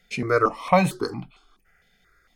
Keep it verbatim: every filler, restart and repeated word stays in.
she met her husband.